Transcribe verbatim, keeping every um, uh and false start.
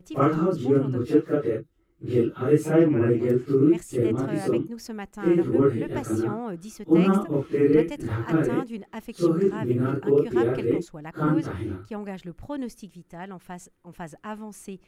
Merci d'être avec nous ce matin. Alors, le, le patient, dit ce texte, doit être atteint d'une affection grave et incurable, quelle qu'en soit la cause, qui engage le pronostic vital en phase, en phase avancée